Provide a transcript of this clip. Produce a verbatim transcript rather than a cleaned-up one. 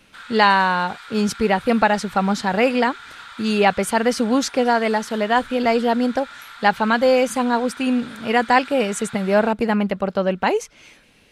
la inspiración para su famosa regla, y a pesar de su búsqueda de la soledad y el aislamiento, la fama de San Agustín era tal que se extendió rápidamente por todo el país.